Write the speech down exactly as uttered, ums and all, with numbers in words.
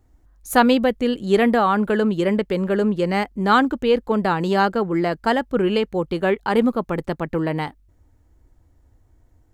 சமீபத்தில் இரண்டு ஆண்களும் இரண்டு பெண்களும் என நான்கு பேர் கொண்ட அணியாக உள்ள கலப்பு ரிலே போட்டிகள் அறிமுகப்படுத்தப்பட்டுள்ளன.